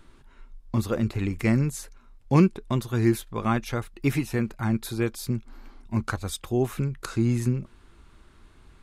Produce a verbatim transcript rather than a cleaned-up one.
unsere Intelligenz und unsere Hilfsbereitschaft effizient einzusetzen und Katastrophen, Krisen